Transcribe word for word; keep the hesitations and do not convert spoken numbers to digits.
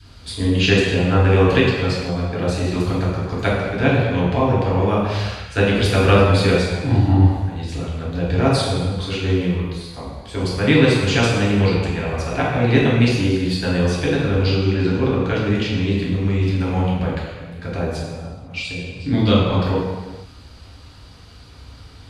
с нее несчастье. Она довела третий раз, она первый раз ездила в контактах, контактах педалях, но упала и порвала заднюю крестообразную связь. Угу. Ездила там на операцию, но, к сожалению, вот, там, все восстановилось, но сейчас она не может тренироваться. А так мы летом вместе ездили всегда на велосипедах, когда мы жили за городом, каждый вечер мы ездили, мы ездили на маунтинбайках, кататься на шоссе. Ну да, патрон.